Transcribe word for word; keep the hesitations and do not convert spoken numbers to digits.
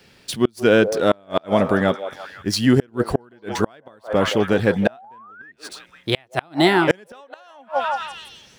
was that uh, I want to bring up is you had recorded a Dry Bar special that had not been released. Yeah, it's out now. And it's out now.